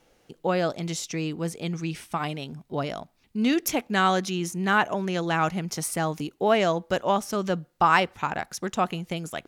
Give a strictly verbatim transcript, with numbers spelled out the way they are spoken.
The oil industry was in refining oil. New technologies not only allowed him to sell the oil, but also the byproducts. We're talking things like